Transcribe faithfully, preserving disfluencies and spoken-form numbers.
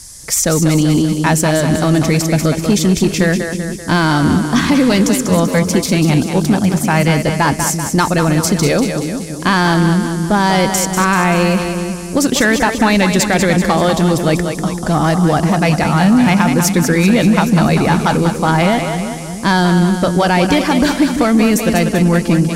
so many as an elementary special education teacher. Um, I went to school for teaching and ultimately decided that that's not what I wanted to do. Um, but I wasn't sure at that point. I just graduated college and was like, oh God, what have I done? I have this degree and have no idea how to apply it. Um, but what I did have going for me is that I'd been working